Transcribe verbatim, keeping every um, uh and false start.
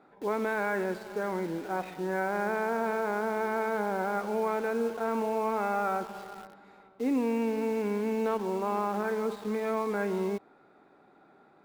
وما يستوي الأحياء ولا الأموات إن الله يسمع من